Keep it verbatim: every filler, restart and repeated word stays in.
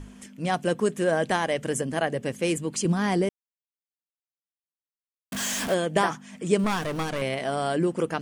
Mi-a plăcut tare prezentarea de pe Facebook și mai ales da, e mare, mare uh, lucru ca